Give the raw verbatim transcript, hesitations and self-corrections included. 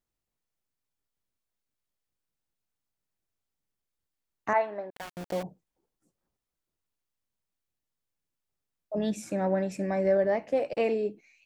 Ay, me encantó. Buenísima, buenísima. Y de verdad que el,